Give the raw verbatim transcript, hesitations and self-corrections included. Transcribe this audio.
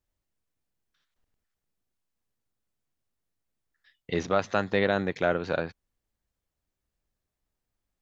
Es bastante grande, claro, o sea,